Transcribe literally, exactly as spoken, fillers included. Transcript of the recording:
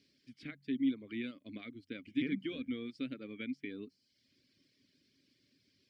Tak til Emil og Maria og Markus der. Hvis de ikke havde gjort noget, så havde der været vandskade.